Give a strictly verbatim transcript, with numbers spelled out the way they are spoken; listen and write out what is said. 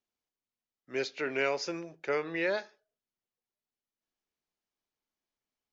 Mister Nelson come yet?